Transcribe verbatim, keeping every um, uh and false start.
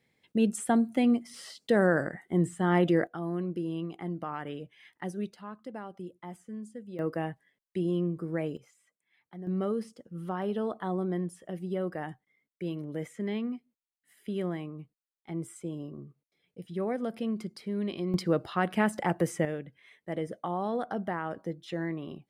Made something stir inside your own being and body as we talked about the essence of yoga being grace and the most vital elements of yoga being listening, feeling, and seeing. If you're looking to tune into a podcast episode that is all about the journey